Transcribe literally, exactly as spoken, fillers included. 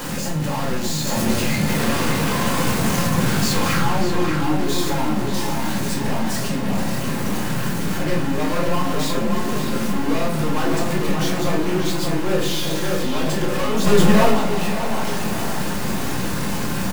and daughters of the King. So how will you respond to God's kingdom? Again, we love our democracy. We love the right to pick and choose our leaders as we wish. We like to depose those we don't like.